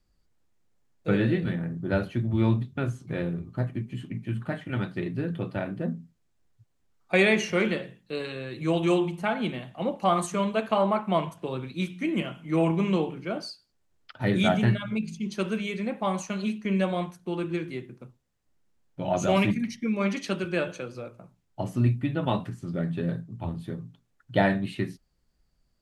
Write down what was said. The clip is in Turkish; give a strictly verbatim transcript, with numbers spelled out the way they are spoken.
Öyle değil mi yani? Biraz çünkü bu yol bitmez. Ee, kaç üç yüz üç yüz kaç kilometreydi totalde? Hayır hayır şöyle e, yol yol biter yine ama pansiyonda kalmak mantıklı olabilir. İlk gün ya yorgun da olacağız. Hayır İyi zaten dinlenmek için çadır yerine pansiyon ilk günde mantıklı olabilir diye dedim. bu abi asıl Sonraki üç gün boyunca çadırda yatacağız zaten. asıl ilk günde mantıksız bence pansiyon. Gelmişiz.